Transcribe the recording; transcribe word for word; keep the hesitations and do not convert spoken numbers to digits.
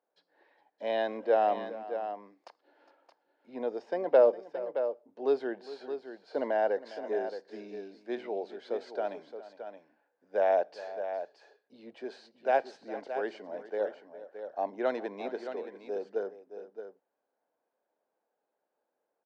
And, um, and um, you know, the thing about the thing about Blizzard's, Blizzard's cinematics, cinematics is the is visuals the are so visuals stunning, are so stunning that that you just you that's just, the inspiration, that's right, there. right there. Um, you don't even need um, a story. The, the, the, the, the